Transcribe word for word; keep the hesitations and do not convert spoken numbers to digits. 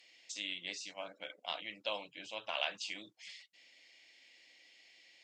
自己也喜欢可能啊运动，比如说打篮球。